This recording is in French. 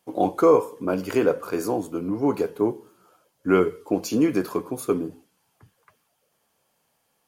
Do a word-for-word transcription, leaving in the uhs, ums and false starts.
Encore malgré la présence de nouveaux gâteaux, le continue d'être consommé.